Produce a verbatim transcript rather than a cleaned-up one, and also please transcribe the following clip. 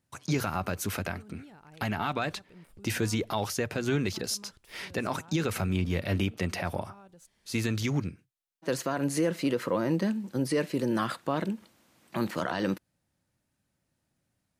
ihrer Arbeit zu verdanken. Eine Arbeit, die für sie auch sehr persönlich ist. Denn auch ihre Familie erlebt den Terror. Sie sind Juden. Das waren sehr viele Freunde und sehr viele Nachbarn und vor allem